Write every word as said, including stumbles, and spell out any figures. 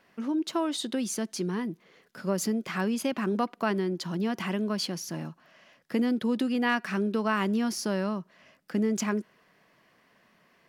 훔쳐올 수도 있었지만 그것은 다윗의 방법과는 전혀 다른 것이었어요. 그는 도둑이나 강도가 아니었어요. 그는 장